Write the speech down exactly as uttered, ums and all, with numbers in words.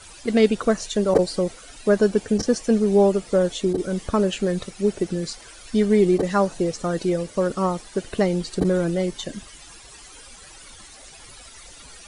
It may be questioned also whether the consistent reward of virtue and punishment of wickedness be really the healthiest ideal for an art that claims to mirror nature.